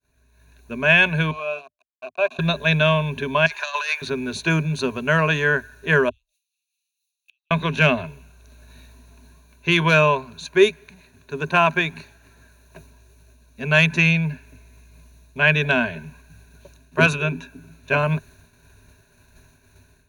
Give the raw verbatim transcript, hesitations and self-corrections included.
the man who was affectionately known to my colleagues and the students of an earlier era, Uncle John. He will speak to the topic in nineteen ninety-nine. President John